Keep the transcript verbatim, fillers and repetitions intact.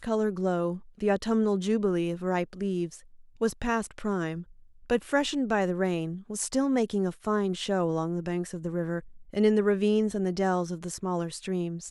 color glow, the autumnal jubilee of ripe leaves, was past prime, but freshened by the rain, was still making a fine show along the banks of the river and in the ravines and the dells of the smaller streams.